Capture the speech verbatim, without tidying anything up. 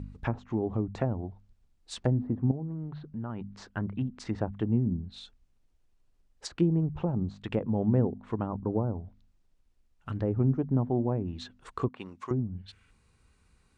pastoral hotel, spends his mornings, nights, and eats his afternoons, scheming plans to get more milk from out the well, and a hundred novel ways of cooking prunes.